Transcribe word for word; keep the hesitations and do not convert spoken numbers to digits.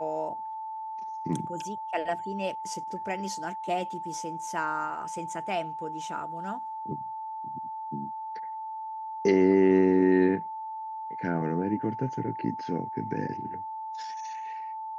Mh. così che alla fine se tu prendi sono archetipi senza senza tempo diciamo, no? Mh. Mh. E cavolo, m'hai ricordato Rockyzo, che bello.